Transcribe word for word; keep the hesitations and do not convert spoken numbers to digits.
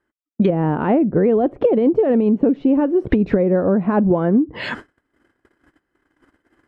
Yeah, I agree. Let's get into it. I mean, so she has a speechwriter, or had one.